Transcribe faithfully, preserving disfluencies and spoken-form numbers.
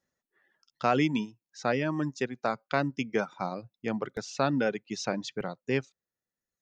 Kali ini, saya menceritakan tiga hal yang berkesan dari kisah inspiratif